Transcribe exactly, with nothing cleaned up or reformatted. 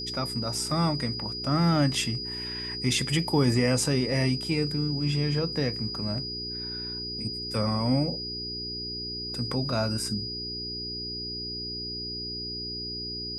da fundação, que é importante, esse tipo de coisa. E essa aí, é aí que entra o engenheiro geotécnico, né? Então, tô empolgado, assim.